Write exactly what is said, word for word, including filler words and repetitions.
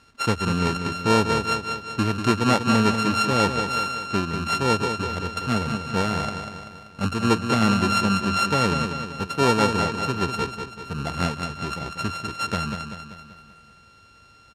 Seven years before this, he had given up military service, feeling sure that he had a talent for art, and had looked down with some disdain at all other activities from the height of his artistic standard.